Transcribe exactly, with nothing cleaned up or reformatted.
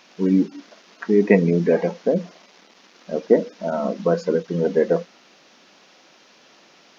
we'll create a new data frame, okay, uh, by selecting the data